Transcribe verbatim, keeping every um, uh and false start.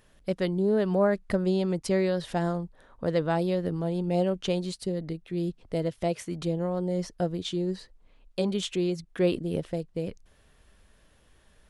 If a new and more convenient material is found, or the value of the money metal changes to a degree that affects the generalness of its use, industry is greatly affected.